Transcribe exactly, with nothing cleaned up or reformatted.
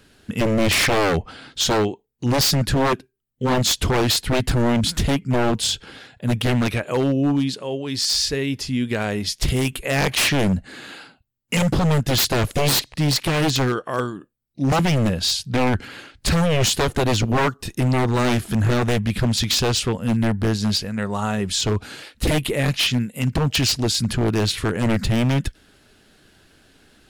in this show. So listen to it once, twice, three times, take notes. And again, like I always, always say to you guys, take action. Implement this stuff. These, these guys are, are living this. They're telling you stuff that has worked in their life and how they've become successful in their business and their lives. So take action and don't just listen to it as for entertainment.